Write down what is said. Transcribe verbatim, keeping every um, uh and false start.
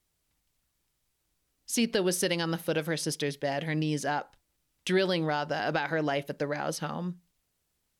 Sita was sitting on the foot of her sister's bed, her knees up, drilling Radha about her life at the Rao's home.